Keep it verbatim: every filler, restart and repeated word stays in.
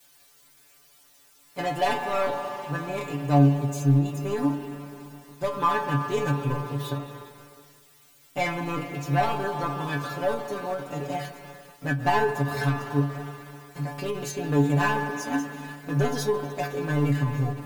En het lijkt wel, wanneer ik dan iets niet wil, dat mijn hart naar binnen klopt of zo. En wanneer ik iets wel wil, dat mijn hart groter wordt en echt naar buiten gaat kloppen. En dat klinkt misschien een beetje raar wat ik zeg, maar dat is hoe ik het echt in mijn lichaam voel.